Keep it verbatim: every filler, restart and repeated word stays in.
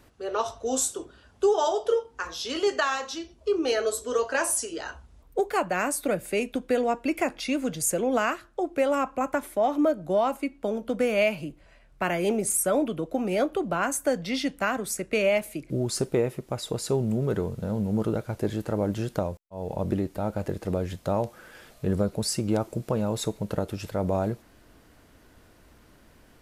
menor custo. Do outro, agilidade e menos burocracia. O cadastro é feito pelo aplicativo de celular ou pela plataforma gov ponto br. Para a emissão do documento, basta digitar o C P F. O C P F passou a ser o número, né, o número da carteira de trabalho digital. Ao habilitar a carteira de trabalho digital, ele vai conseguir acompanhar o seu contrato de trabalho